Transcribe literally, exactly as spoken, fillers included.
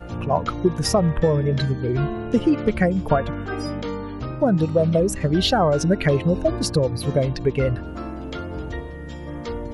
clock with the sun pouring into the room, the heat became quite oppressive. Wondered when those heavy showers and occasional thunderstorms were going to begin.